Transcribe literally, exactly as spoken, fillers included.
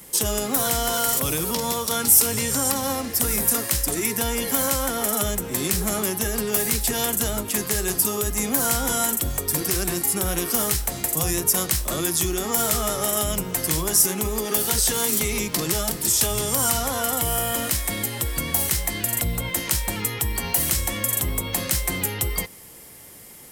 آره واقعا سلیقم توی تو توی دقیقا این همه دلبری کردم که دل تو بدی من تو دلت نرقم پایتم همه جور من تو مثل نور قشنگی گلم تو شب من